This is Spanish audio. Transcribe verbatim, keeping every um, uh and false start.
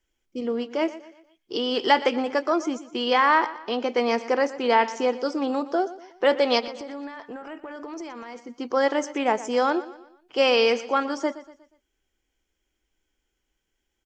si lo ubiques. Y la técnica consistía en que tenías que respirar ciertos minutos, pero tenía que ser una, no recuerdo cómo se llama este tipo de respiración, que es cuando se